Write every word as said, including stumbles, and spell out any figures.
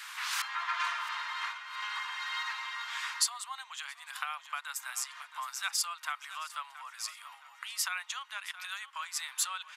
سازمان مجاهدین خلق بعد از نزدیک به پانزده سال تبلیغات و مبارزه حقوقی سرانجام در ابتدای پاییز امسال